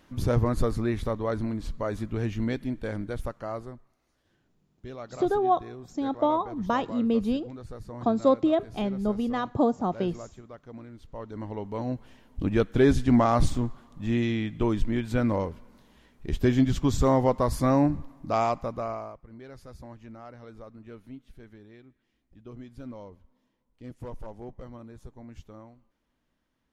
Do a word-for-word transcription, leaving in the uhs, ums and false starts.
observância às leis estaduais e municipais e do regimento interno desta Casa, Student Walk Singapore by Imaging Consortium and Novena Post Office. Da Câmara Municipal de Emerlobão, no dia treze de março de dois mil e dezenove. Esteja em discussão a votação da ata da primeira sessão ordinária realizada no dia vinte de fevereiro de dois mil e dezenove. Quem for a favor, permaneça como estão.